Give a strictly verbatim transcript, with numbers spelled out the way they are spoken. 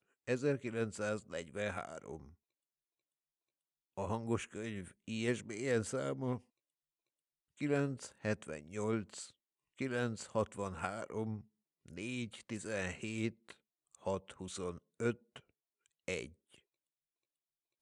ezerkilencszáznegyvenhárom. A hangos könyv I S B N száma kilenc hetvennyolc kilenc hatvanhárom négy tizenhét hat huszonöt egy.